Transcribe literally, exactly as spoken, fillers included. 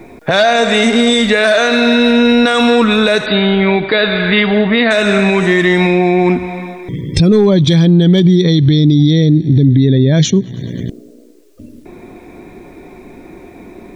هذه جهنم التي يكذب بها المجرمون تنوى جهنم دي أي بينيين دنبيلياشو